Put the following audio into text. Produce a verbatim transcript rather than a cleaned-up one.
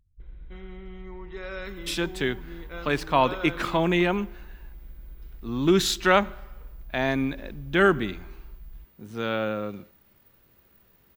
To a place called Iconium, Lystra, and Derbe. The